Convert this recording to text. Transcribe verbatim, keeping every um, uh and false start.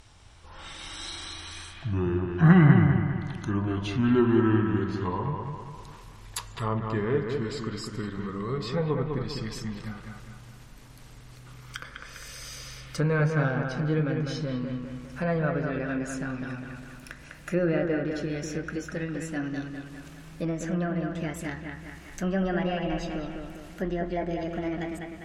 네. 그러면 주일 예배를 위해서 다 함께 주 예수 그리스도 이름으로 시간 고백 드리시겠습니다. 전능하사 천지를 만드신 하나님 아버지를 내가 믿사오며 그 외아들 우리 주 예수 그리스도를 믿사오니 이는 성령으로 잉태하사 동정녀 마리아에게 나시고 본디오 빌라도에게 고난을 받으사